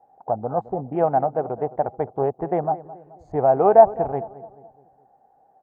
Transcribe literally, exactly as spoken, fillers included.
Cuando no se envía una nota de protesta respecto de este tema, se valora, se, re,